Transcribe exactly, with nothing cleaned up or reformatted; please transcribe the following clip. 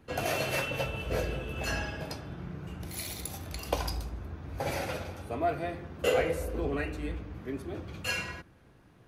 Summer है, ice तो होना ही चाहिए ड्रिंक्स में।